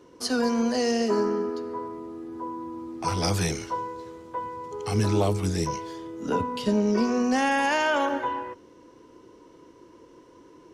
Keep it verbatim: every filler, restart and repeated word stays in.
To an end. I love him. I'm in love with him. Look at me now.